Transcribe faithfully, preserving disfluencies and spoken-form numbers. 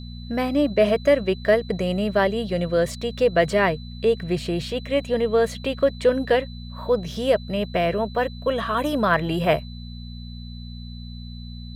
मैंने बेहतर विकल्प देने वाली यूनिवर्सिटी के बजाय एक विशेषीकृत यूनिवर्सिटी को चुनकर खुद ही अपने पैरों पर कुल्हाड़ी मार ली है।